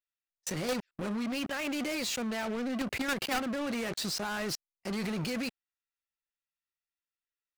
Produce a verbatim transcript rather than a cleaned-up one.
Said, hey, when we meet ninety days from now, we're going to do peer accountability exercise, and you're going to give